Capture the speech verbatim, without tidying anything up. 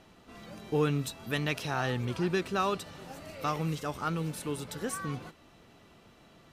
Und wenn der Kerl Mickel beklaut, warum nicht auch ahnungslose Touristen?